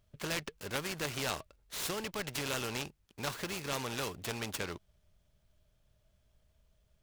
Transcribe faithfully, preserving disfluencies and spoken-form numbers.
Athlete Ravi Dahiya Sonipat జిల్లాలోని నఖ్రీ గ్రామంలో జన్మించారు.